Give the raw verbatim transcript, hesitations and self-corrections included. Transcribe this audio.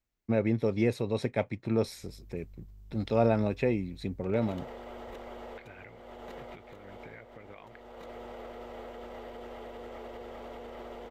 me aviento diez o doce capítulos este, en toda la noche y sin problema, ¿no? Claro, totalmente de acuerdo.